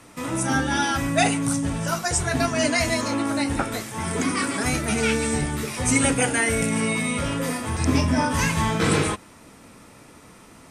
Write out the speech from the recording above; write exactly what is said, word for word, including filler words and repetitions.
Salam. Eh, sampai seragam ya. Naik, naik, naik, naik, naik. Naik, naik. Silakan naik. Assalamualaikum.